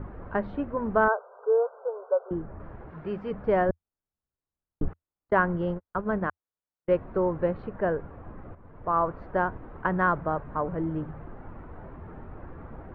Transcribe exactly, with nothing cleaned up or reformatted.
ꯑꯁꯤꯒꯨꯝꯕ ꯀꯦꯁꯁꯤꯡꯗꯗꯤ ꯗꯤꯖꯤꯇꯦꯜ ꯆꯥꯡꯌꯦꯡ ꯑꯃꯅ ꯔꯦꯛꯇꯣꯚꯦꯁꯤꯀꯜ ꯄꯥꯎꯆꯇ ꯑꯅꯥꯕ ꯐꯥꯎꯍꯜꯂꯤ꯫